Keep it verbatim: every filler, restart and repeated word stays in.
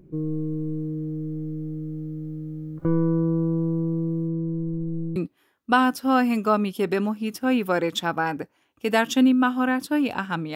بعدها هنگامی که به محیط‌هایی وارد شوند که در چنین مهارت‌هایی اهمیت